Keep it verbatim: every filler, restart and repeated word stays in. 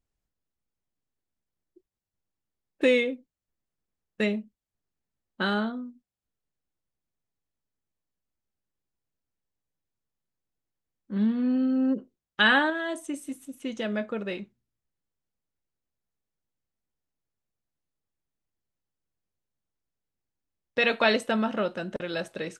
Sí, sí. Ah, mm, ah, sí, sí, sí, sí, ya me acordé. Pero ¿cuál está más rota entre las tres?